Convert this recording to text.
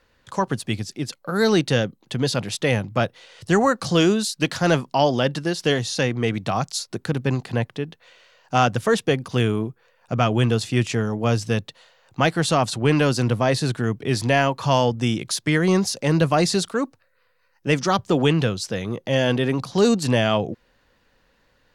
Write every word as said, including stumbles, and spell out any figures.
corporate speak, it's it's early to to misunderstand, but there were clues that kind of all led to this. There, say, maybe dots that could have been connected. Uh, the first big clue about Windows' future was that Microsoft's Windows and Devices group is now called the Experience and Devices group. They've dropped the Windows thing, and it includes now